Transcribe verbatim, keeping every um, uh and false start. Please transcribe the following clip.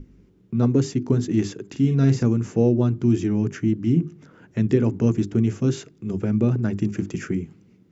Number sequence is T nine seven four one two zero three B and date of birth is twenty-first November nineteen fifty-three.